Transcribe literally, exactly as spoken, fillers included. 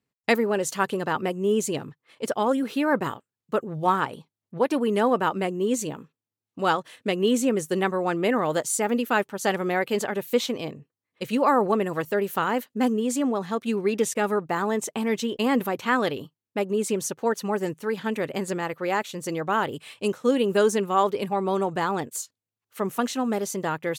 Everyone is talking about magnesium. It's all you hear about. But why? What do we know about magnesium? Well, magnesium is the number one mineral that seventy-five percent of Americans are deficient in. If you are a woman over thirty-five, magnesium will help you rediscover balance, energy, and vitality. Magnesium supports more than three hundred enzymatic reactions in your body, including those involved in hormonal balance. From functional medicine doctors